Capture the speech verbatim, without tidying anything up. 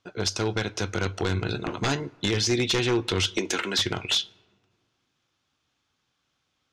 Està oberta per a poemes en alemany i es dirigeix a autors internacionals.